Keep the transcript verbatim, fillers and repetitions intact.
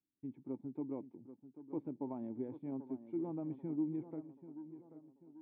pięć procent obrotu. W postępowaniach wyjaśniających przyglądamy się również